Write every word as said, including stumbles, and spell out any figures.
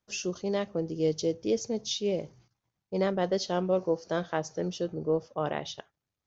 شوخی نکن دیگه، جدی اسمت چیه؟ اینم بعد چند بار گفتن خسته میشد میگفت آرشم.